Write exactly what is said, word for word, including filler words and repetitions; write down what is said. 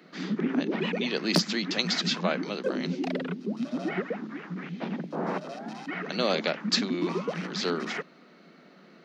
I need at least three tanks to survive Mother Brain. I know I got two in reserve.